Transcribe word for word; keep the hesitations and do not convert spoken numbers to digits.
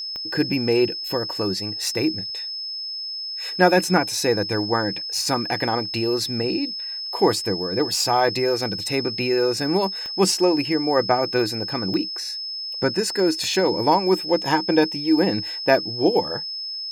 could be made for a closing statement. Now, that's not to say that there weren't some economic deals made. Of course there were. There were side deals, under-the-table deals, and we'll, we'll slowly hear more about those in the coming weeks. But this goes to show, along with what happened at the U N, that war